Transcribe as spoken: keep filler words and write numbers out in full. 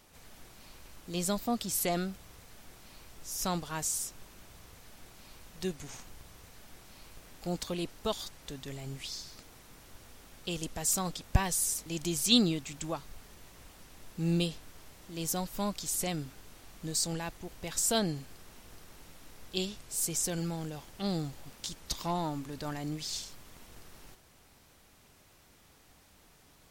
Les enfants qui s'aiment s'embrassent debout contre les portes de la nuit, et les passants qui passent les désignent du doigt. Mais les enfants qui s'aiment ne sont là pour personne, et c'est seulement leur ombre qui tremble dans la nuit.